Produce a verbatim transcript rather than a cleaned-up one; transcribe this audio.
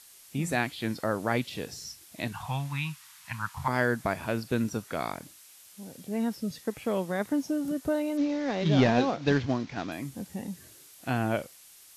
These actions are righteous and holy and required by husbands of God. What, do they have some scriptural references they're putting in here? I don't yeah, know. There's one coming. Okay. Uh,